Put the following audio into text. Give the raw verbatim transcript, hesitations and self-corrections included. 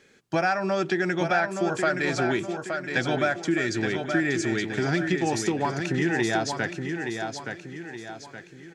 But I don't know that they're going to go back four or five days a week. They go back two days a week, three days a week, because I think people will still want the community aspect. Community aspect. Community aspect.